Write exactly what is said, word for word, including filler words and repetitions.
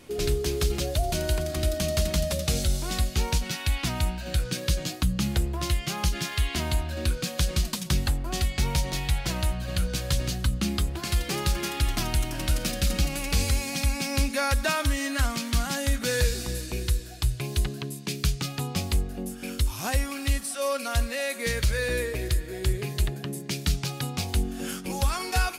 Na nege baby, wanga